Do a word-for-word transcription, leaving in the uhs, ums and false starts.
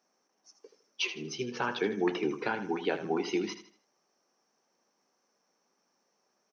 全尖沙咀每條街每日每小時